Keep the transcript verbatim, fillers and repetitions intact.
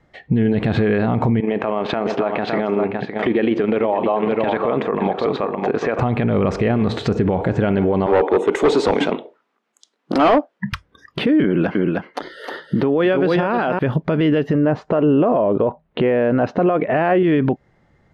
Nu när kanske han kommer in med en annan känsla, kanske kan kanske flyga lite under radarn, under kanske skönt för honom också. Så att se att han kan överraska igen och studsa tillbaka till den nivån han var på för två säsonger sedan. Ja, kul. kul. Då gör vi så här att vi hoppar vidare till nästa lag. Och eh, nästa lag är ju i